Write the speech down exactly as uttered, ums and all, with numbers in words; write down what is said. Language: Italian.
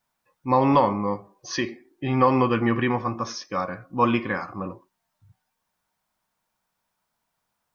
Ma un nonno, sì, il nonno del mio primo fantasticare, volli crearmelo.